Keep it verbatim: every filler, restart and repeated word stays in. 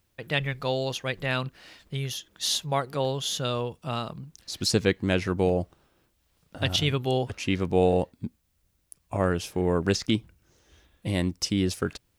Write down your goals. Write down, they use SMART goals. So um, specific, measurable, achievable. Uh, achievable. R is for risky, and T is for